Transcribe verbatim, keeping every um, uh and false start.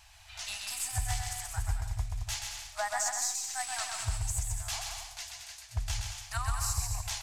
私の心配を無理にするの？どうしても